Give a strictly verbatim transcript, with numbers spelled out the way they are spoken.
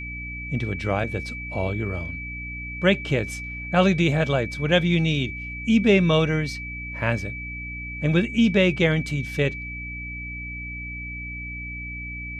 into a drive that's all your own. Brake kits, L E D headlights, whatever you need, eBay Motors has it. And with eBay Guaranteed Fit,